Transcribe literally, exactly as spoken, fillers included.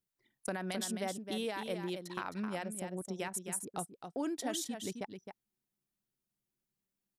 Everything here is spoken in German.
sondern Menschen, sondern Menschen werden eher, eher erlebt, erlebt haben, ja, dass der rote Jaspis sie auf unterschiedliche